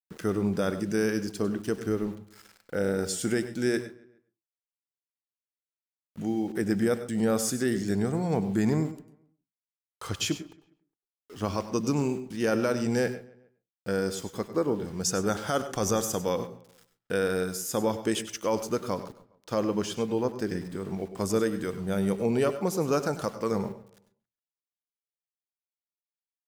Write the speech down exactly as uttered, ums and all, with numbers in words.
yapıyorum, dergide editörlük yapıyorum. Ee, sürekli bu edebiyat dünyasıyla ilgileniyorum ama benim kaçıp rahatladığım yerler yine e, sokaklar oluyor. Mesela ben her pazar sabahı e, sabah beş buçuk altıda kalkıp tarla başına Dolapdere'ye gidiyorum. O pazara gidiyorum. Yani onu yapmasam zaten katlanamam.